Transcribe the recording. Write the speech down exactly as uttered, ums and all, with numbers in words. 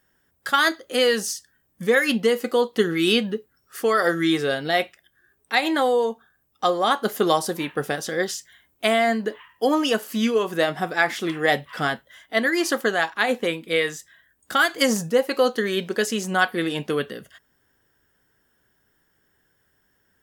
Kant is very difficult to read for a reason. Like, I know a lot of philosophy professors, and only a few of them have actually read Kant. And the reason for that, I think, is Kant is difficult to read because he's not really intuitive.